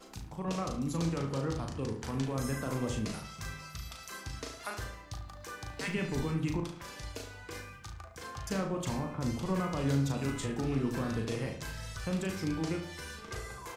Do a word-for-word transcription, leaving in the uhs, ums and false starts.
코로나 음성 결과를 받도록 권고한 데 따른 것입니다. 세계보건기구 하고 정확한 코로나 관련 자료 제공을 요구한 데 대해 현재 중국의